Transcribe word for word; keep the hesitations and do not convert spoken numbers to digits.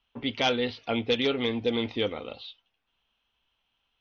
tropicales anteriormente mencionadas.